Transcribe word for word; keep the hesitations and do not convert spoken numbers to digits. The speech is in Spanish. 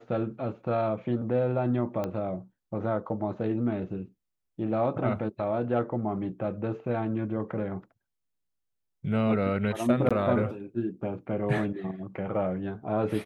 hasta, el- hasta fin del año pasado, o sea, como seis meses. Y la otra Ah, empezaba ya como a mitad de este año, yo creo. no, Así bro, no es fueron tan tres raro. partecitas, pero uy, no, qué rabia. Así